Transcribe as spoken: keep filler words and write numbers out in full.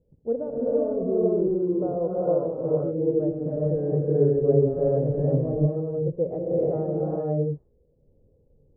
What about people who smoke or maybe breast cancer or breast cancer? If they exercise,